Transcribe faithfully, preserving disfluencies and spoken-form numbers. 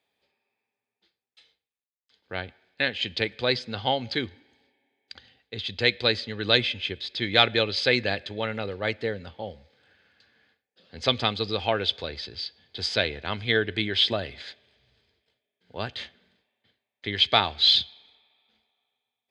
Right? And it should take place in the home too. It should take place in your relationships too. You ought to be able to say that to one another right there in the home. And sometimes those are the hardest places to say it. I'm here to be your slave. What? To your spouse.